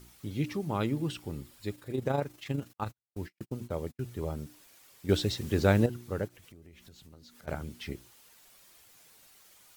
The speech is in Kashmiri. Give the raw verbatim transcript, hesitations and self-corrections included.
یہ چھُ مایوس کُن زِ خریدار چھِنہٕ اتھ کوٗششہِ کُن توجہ دِوان یۄس أسۍ ڈیزاینر پروڈکٹ کیوریشنس منٛز کران چھِ